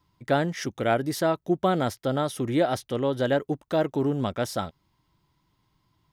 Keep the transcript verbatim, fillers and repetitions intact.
weekend शुक्रार दिसा कुपां नासतना सूर्य आसतलो जाल्यार उपकार करून म्हाका सांग